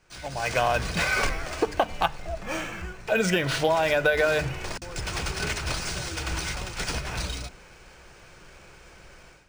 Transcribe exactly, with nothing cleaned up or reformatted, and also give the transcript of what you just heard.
Oh my god. I just came flying at that guy.